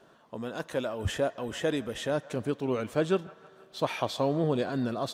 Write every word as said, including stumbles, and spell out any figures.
ومن أكل أو أو شرب شاكا في طلوع الفجر صح صومه، لأن الأصل